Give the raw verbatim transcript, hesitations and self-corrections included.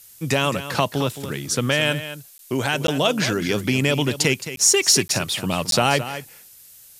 down a couple of threes. A man who had the luxury of being able to take six attempts from outside